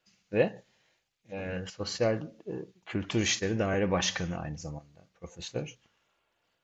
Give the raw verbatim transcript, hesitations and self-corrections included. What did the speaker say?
ve e, Sosyal e, Kültür İşleri Daire Başkanı aynı zamanda profesör.